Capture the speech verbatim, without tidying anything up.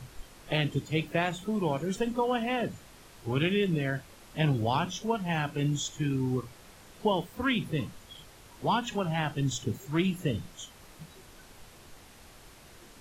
and to take fast food orders, then go ahead. Put it in there and watch what happens to, well, three things. Watch what happens to three things.